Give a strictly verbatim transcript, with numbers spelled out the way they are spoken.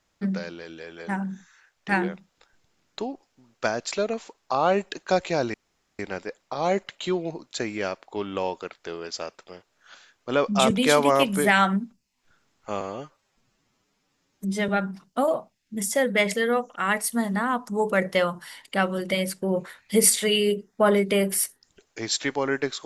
हम्म, होता है, ले ले ले ले, हाँ ठीक है। हाँ। तो बैचलर ऑफ आर्ट का क्या लेना दे, आर्ट क्यों चाहिए आपको लॉ करते हुए साथ में, मतलब आप क्या जुडिशरी के वहां पे। एग्जाम, हाँ। जब आप ओ मिस्टर बैचलर ऑफ आर्ट्स में है ना, आप वो पढ़ते हो, क्या बोलते हैं इसको, हिस्ट्री, पॉलिटिक्स। History politics